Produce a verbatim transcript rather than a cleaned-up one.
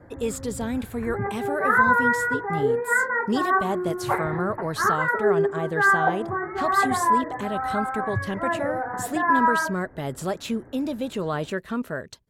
is designed for your ever-evolving sleep needs. Need a bed that's firmer or softer on either side? Helps you sleep at a comfortable temperature? Sleep Number smart beds let you individualize your comfort.